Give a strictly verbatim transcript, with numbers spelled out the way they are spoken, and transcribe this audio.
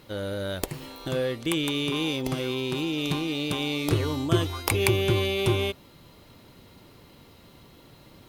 அடிமை உமக்கே